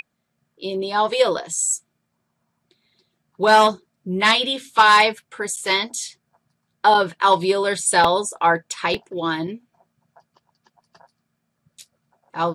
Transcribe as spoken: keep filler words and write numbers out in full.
in the alveolus? Well, ninety-five percent of alveolar cells are type one.